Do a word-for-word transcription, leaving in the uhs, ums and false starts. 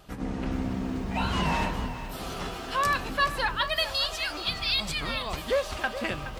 Hurry up, Professor! I'm gonna need you in the engine room! Oh, yes, Captain!